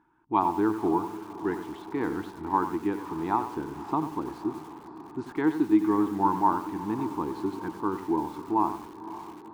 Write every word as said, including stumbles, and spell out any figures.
While therefore bricks are scarce and hard to get from the outset in some places, the scarcity grows more marked in many places at first well supplied.